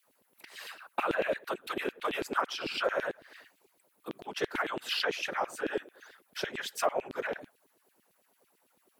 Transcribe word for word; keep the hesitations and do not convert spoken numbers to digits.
Ale to, to, nie, to nie znaczy, że uciekając sześć razy przejdziesz całą grę.